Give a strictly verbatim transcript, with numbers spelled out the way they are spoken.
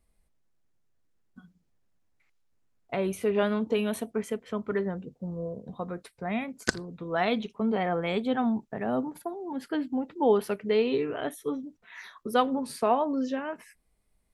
É isso, eu já não tenho essa percepção, por exemplo, com o Robert Plant, do, do L E D. Quando era L E D, eram, eram, são músicas muito boas, só que daí as- os, os álbuns solos já